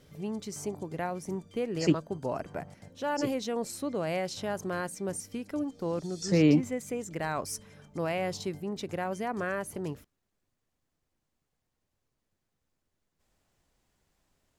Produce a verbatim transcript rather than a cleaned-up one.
vinte e cinco graus em Telêmaco Sim. Borba. Já Sim. na região sudoeste, as máximas ficam em torno dos Sim. dezesseis graus. No oeste, vinte graus é a máxima em